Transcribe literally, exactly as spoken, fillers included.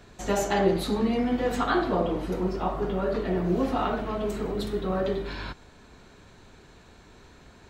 Das eine zunehmende Verantwortung für uns auch bedeutet, eine hohe Verantwortung für uns bedeutet.